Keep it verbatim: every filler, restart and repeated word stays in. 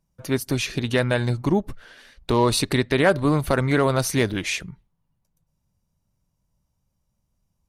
соответствующих региональных групп, то секретариат был информирован о следующем.